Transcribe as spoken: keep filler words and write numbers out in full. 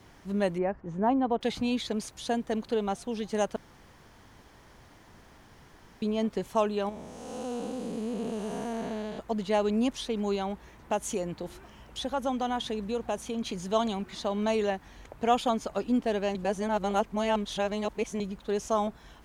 w mediach z najnowocześniejszym sprzętem, który ma służyć ratowaniu, zwinięty folią. Oddziały nie przyjmują pacjentów. Przychodzą do naszych biur pacjenci, dzwonią, piszą maile, prosząc o interwencję, które są